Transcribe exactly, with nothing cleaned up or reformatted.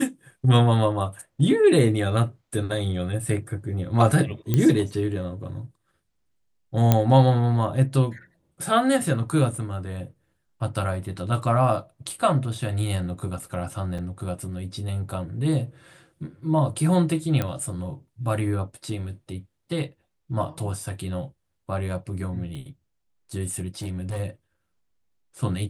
まあまあまあまあ、幽霊にはなってないんよね、正確には。まあ、たなるほど、幽霊っちゃ幽霊なのかな。うん、まあまあまあまあ、えっと、さんねん生のくがつまで働いてた。だから、期間としてはにねんのくがつからさんねんのくがつのいちねんかんで、まあ、基本的にはその、バリューアップチームって言って、まあ、投資先のバリューアップ業務に従事するチームで、そうね、